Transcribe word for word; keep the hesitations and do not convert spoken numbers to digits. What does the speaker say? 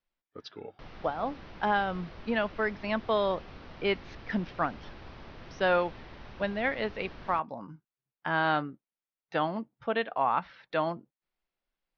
That's cool. Well, um, you know, for example, it's confront. So when there is a problem, um, don't put it off. Don't